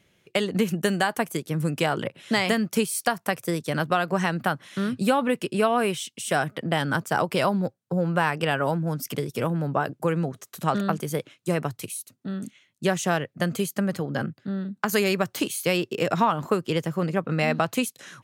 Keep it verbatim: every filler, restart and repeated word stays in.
Eller den där taktiken funkar ju aldrig. Nej. Den tysta taktiken, att bara gå och hämta. Mm. Jag, brukar, jag har ju kört den att säga, okej, om hon, hon vägrar och om hon skriker och om hon bara går emot totalt mm. allt i sig. Jag är bara tyst. Mm. Jag kör den tysta metoden. Mm. Alltså jag är bara tyst. Jag, är, jag har en sjuk irritation i kroppen, men jag är bara tyst.